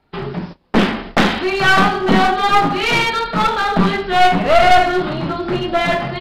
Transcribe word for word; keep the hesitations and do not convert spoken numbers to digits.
Se aos meus ouvidos contam os segredos lindos e indecentes.